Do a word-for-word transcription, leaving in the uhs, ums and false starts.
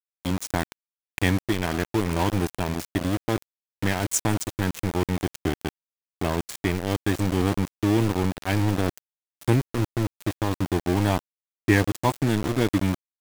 Dienstag kämpfe in Aleppo im Norden des Landes geliefert. Mehr als zwanzig Menschen wurden getötet. Laut den örtlichen Behörden flohen rund hundertfünfundfünfzigtausend Bewohner der betroffenen überwiegend